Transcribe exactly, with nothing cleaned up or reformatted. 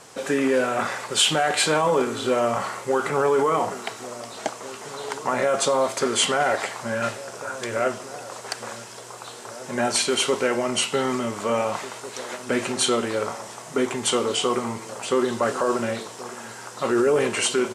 The, uh, the SMAC cell is uh, working really well. My hat's off to the SMAC, man. I mean, I've, and that's just with that one spoon of uh, baking soda, baking soda, sodium, sodium bicarbonate. I'll be really interested.